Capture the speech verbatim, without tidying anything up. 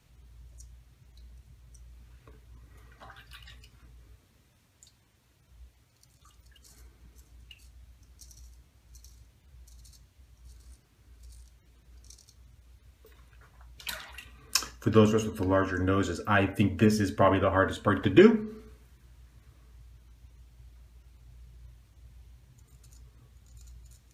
For those of us with the larger noses, I think this is probably the hardest part to do.